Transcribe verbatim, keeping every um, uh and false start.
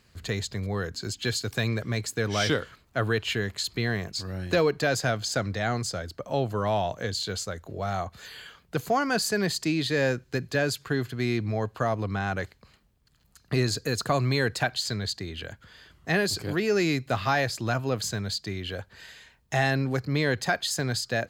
of tasting words. It's just a thing that makes their life sure. a richer experience. Right. Though it does have some downsides, but overall, it's just like, wow. The form of synesthesia that does prove to be more problematic is it's called mere touch synesthesia. And it's okay. really the highest level of synesthesia. And with mere touch synesthesia,